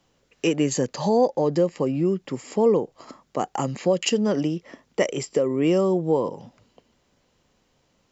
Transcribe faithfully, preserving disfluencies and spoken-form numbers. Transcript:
it is a tall order for you to follow but unfortunately that is the real world